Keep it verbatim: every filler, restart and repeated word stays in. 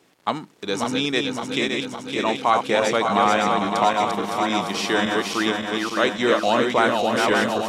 I'm, it doesn't mean it. You can't get on podcasts like mine and you're talking for free, just sharing for free. Right? You're on platform sharing for